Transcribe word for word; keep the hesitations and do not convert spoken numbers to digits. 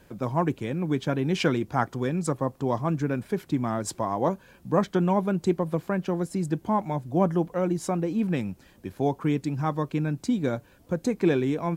The hurricane, which had initially packed winds of up to one hundred fifty miles per hour, brushed the northern tip of the French overseas department of Guadeloupe early Sunday evening before creating havoc in Antigua, particularly on